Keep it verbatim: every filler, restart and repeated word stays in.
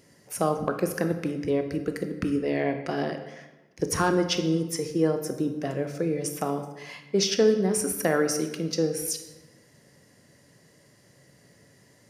So work is going to be there. People are going to be there. But the time that you need to heal, to be better for yourself, is truly necessary. So you can just